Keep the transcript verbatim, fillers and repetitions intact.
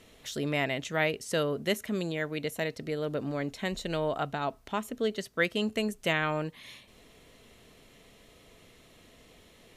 actually manage, right? So this coming year, we decided to be a little bit more intentional about possibly just breaking things down